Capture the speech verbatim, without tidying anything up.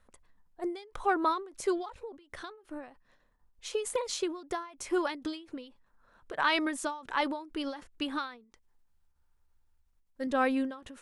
And then poor Mama too, what will become of her? She says she will die too and leave me, but I am resolved I won't be left behind. And are you not afraid?